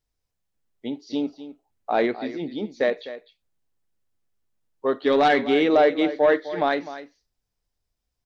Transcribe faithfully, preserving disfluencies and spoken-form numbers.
vinte e cinco. Aí eu fiz em vinte e sete. Porque eu larguei, larguei forte demais.